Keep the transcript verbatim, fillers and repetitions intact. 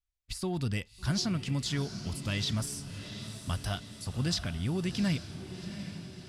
ピソードで感謝の気持ちをお伝えします。またそこでしか利用できない